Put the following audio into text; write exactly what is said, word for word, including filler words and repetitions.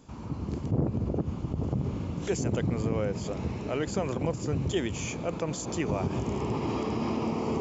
Песня так называется. Александр Марцинкевич «Отомстила».